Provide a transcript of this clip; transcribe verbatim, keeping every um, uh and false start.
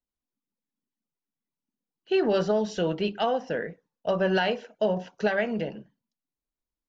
He was also the author of a Life of Clarendon.